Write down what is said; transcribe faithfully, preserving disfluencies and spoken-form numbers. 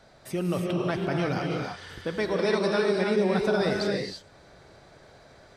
Nocturna española. Pepe Cordero, ¿qué tal? Bienvenido, buenas tardes.